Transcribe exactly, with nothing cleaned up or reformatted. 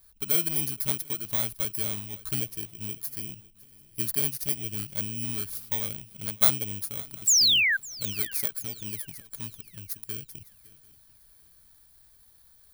But though the means of transport devised by Joan were primitive in the extreme, he was going to take with him a numerous following and abandon himself to the stream under exceptional conditions of comfort and security.